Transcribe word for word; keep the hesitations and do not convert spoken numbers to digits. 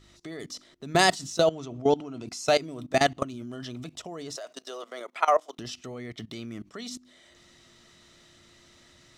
spirits. The match itself was a whirlwind of excitement, with Bad Bunny emerging victorious after delivering a powerful destroyer to Damian Priest.